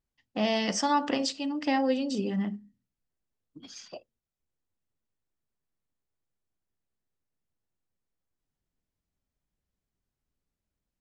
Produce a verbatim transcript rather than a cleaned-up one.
É, só não aprende quem não quer hoje em dia, né?